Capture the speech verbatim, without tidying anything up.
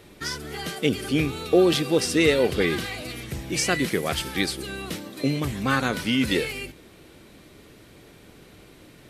Enfim, hoje você é o rei. E sabe o que eu acho disso? Uma maravilha!